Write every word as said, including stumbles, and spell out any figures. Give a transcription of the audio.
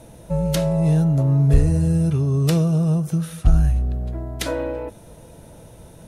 In the middle of the fight,